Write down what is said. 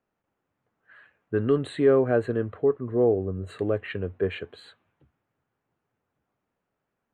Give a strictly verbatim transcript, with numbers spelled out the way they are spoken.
The nuncio has an important role in the selection of bishops.